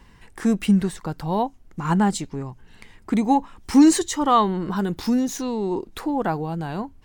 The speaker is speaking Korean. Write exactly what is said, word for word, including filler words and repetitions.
그 빈도수가 더 많아지고요. 그리고 분수처럼 하는 분수토라고 하나요?